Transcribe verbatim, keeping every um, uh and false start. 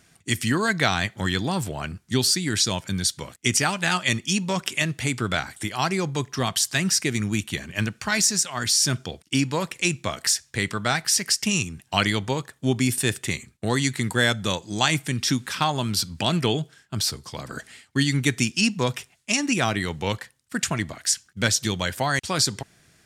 If you're a guy or you love one, you'll see yourself in this book. It's out now in ebook and paperback. The audiobook drops Thanksgiving weekend, and the prices are simple. Ebook, eight bucks. Paperback, sixteen. Audiobook will be fifteen. Or you can grab the Life in Two Columns bundle. I'm so clever. Where you can get the ebook and the audiobook for twenty bucks. Best deal by far. Plus a